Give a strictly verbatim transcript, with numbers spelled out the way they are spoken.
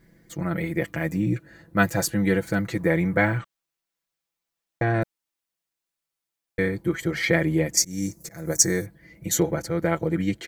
اونم عید قدیر من تصمیم گرفتم که در این بخش دکتر شریعتی که البته این صحبت‌ها در قالب یک